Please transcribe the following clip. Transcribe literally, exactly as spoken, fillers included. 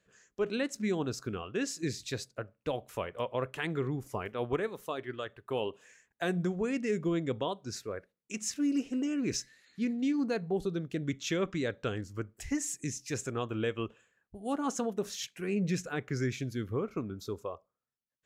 But let's be honest, Kunal, this is just a dog fight or, or a kangaroo fight or whatever fight you like to call. And the way they're going about this fight, it's really hilarious. You knew that both of them can be chirpy at times, but this is just another level. What are some of the strangest accusations you've heard from them so far?